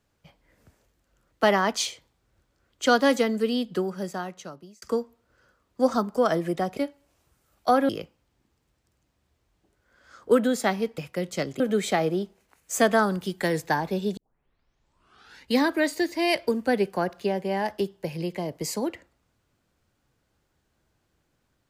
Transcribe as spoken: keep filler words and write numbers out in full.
پر آج چودہ جنوری دو ہزار چوبیس کو وہ ہم کو الوداع کہتے اور اردو ساہت کہہ کر چلتی. اردو شاعری سدا ان کی قرضدار رہے گی. یہاں پرستت ہے ان پر ریکارڈ کیا گیا ایک پہلے کا ایپیسوڈ.